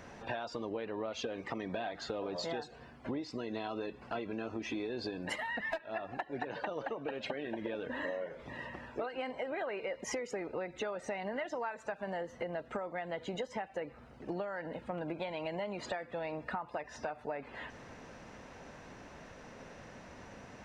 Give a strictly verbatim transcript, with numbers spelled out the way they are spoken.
pass on the way to Russia and coming back. So it's yeah. just recently now that I even know who she is, and uh, we get a little bit of training together. Right. Well, and it really, it, seriously, like Joe was saying, and there's a lot of stuff in the in the program that you just have to learn from the beginning, and then you start doing complex stuff like